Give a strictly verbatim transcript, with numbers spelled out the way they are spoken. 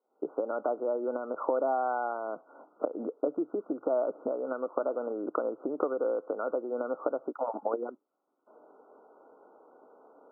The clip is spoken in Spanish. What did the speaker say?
si se nota que hay una mejora, es difícil que haya una mejora con el con el cinco, pero se nota que hay una mejora así como muy amplia.